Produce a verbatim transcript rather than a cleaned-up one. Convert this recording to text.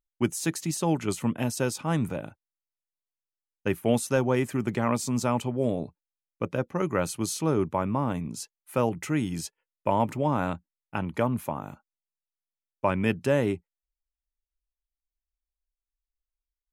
with sixty soldiers from S S Heimwehr. They forced their way through the garrison's outer wall, but their progress was slowed by mines, felled trees, barbed wire, and gunfire. By midday,